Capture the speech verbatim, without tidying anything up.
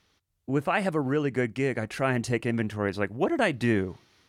if I have a really good gig, I try and take inventory. It's like, what did I do